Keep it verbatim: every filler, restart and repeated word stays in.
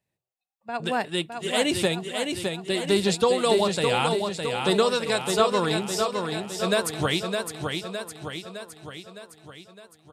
About what? They, About what? Anything, they, anything. They, they just don't know what they are. They know that they got submarines, submarines, and that's great, and that's great, and that's great, and that's great, and that's great, and that's great.